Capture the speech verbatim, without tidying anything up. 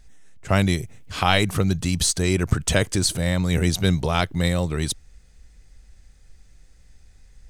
trying to hide from the deep state or protect his family, or he's been blackmailed, or he's